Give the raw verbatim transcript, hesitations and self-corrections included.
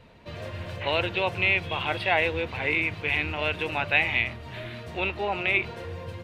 और जो अपने बाहर से आए हुए भाई बहन और जो माताएं हैं, उनको हमने